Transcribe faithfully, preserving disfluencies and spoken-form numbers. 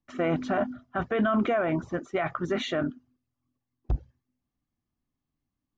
Theatre have been ongoing since the acquisition.